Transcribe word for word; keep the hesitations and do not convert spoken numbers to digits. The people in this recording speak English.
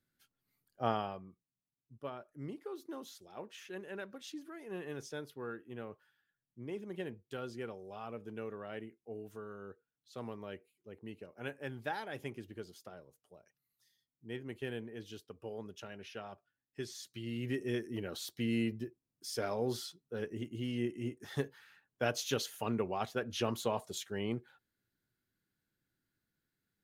Um, but Miko's no slouch, and and but she's right in a, in a sense where, you know, Nathan McKinnon does get a lot of the notoriety over someone like like Miko, and and that I think is because of style of play. Nathan McKinnon is just the bull in the china shop. His speed, you know, speed sells. Uh, he, he, he that's just fun to watch. That jumps off the screen.